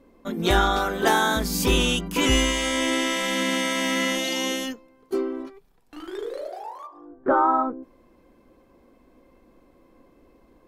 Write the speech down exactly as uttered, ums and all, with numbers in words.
よろしく。